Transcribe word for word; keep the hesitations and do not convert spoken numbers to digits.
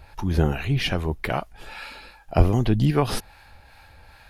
épouse un riche avocat avant de divorcer.